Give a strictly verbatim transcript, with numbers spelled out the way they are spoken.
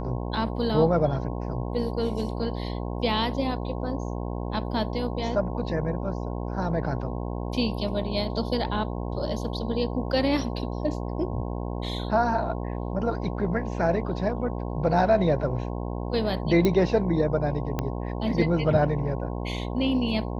आप वो पुलाव। मैं बना सकता हूँ। बिल्कुल बिल्कुल। प्याज है आपके पास? आप खाते हो प्याज? सब कुछ है मेरे पास। हाँ, मैं खाता हूँ। ठीक है, बढ़िया है। तो फिर आप, सबसे बढ़िया कुकर है आपके पास? हाँ हाँ, मतलब इक्विपमेंट सारे कुछ है बट बनाना नहीं आता बस। कोई बात नहीं। डेडिकेशन भी है बनाने के लिए, अच्छा, लेकिन बस बनाने नहीं आता। नहीं नहीं, अब